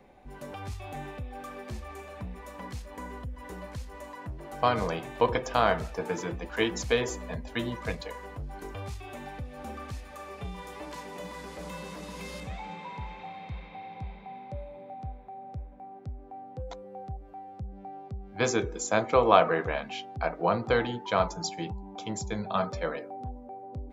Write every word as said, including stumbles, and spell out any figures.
Finally, book a time to visit the CreateSpace and three D printer. Visit the Central Library Branch at one thirty Johnson Street, Kingston, Ontario.